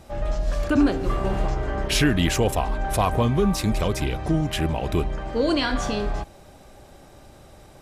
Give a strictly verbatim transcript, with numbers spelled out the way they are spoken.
根本就不够法。事理说法，法官温情调解孤执矛盾。无娘亲。